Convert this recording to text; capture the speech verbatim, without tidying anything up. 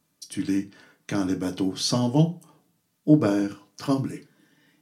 Intitulé « Quand les bateaux s'en vont », Aubert Tremblay.